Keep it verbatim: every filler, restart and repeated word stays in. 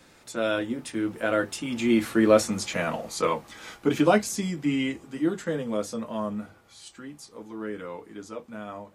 Uh, YouTube at our T G Free Lessons channel. So, but if you'd like to see the the ear training lesson on Streets of Laredo, it is up now.